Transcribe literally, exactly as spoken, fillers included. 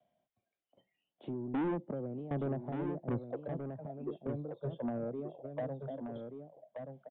Giulio provenía de una familia aristocrática y sus miembros en su mayoría usaron cargos